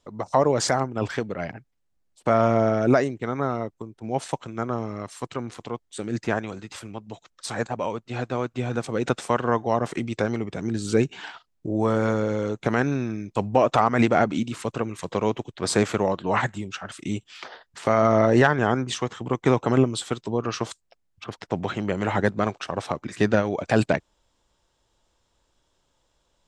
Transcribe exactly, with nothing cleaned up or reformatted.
بحار واسعة من الخبرة يعني. فلا يمكن انا كنت موفق ان انا في فتره من فترات زميلتي يعني والدتي في المطبخ، كنت ساعتها بقى اودي هدا اودي هدا، فبقيت اتفرج واعرف ايه بيتعمل وبيتعمل ازاي. وكمان طبقت عملي بقى بايدي في فتره من الفترات، وكنت بسافر واقعد لوحدي ومش عارف ايه. فيعني عندي شويه خبرات كده. وكمان لما سافرت بره شفت شفت طباخين بيعملوا حاجات بقى انا ما كنتش اعرفها قبل كده، واكلت